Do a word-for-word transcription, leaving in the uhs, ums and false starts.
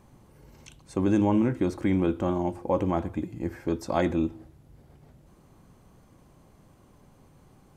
So within one minute, your screen will turn off automatically if it's idle.